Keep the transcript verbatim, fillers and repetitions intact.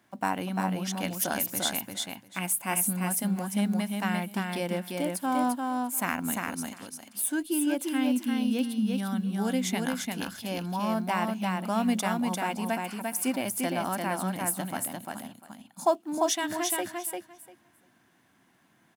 برای ما مشکل ساز بشه. بشه. از تصمیمات مهم فردی گرفته تا سرمایه گذاری. سوگیری تاییدی یک میانبر شناختیه که ما در هنگام جمع‌آوری و تفسیر اطلاعات از اون استفاده می‌کنیم. خب مشخصه